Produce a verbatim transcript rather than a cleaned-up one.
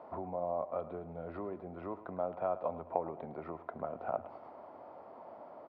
wo man äh, den Joet in der Jouf gemeldt hat, an de Paulo in der Jouf gemeldt hat.